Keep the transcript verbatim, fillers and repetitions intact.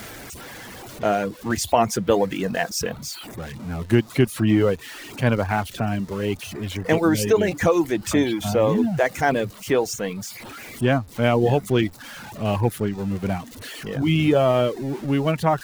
uh, responsibility in that sense. Right. No, good, good for you. I, kind of a halftime break as you're. And we're still in COVID too, so yeah. that kind of kills things. Yeah. Yeah. Well, yeah. hopefully, uh, hopefully we're moving out. Yeah. We uh, we want to talk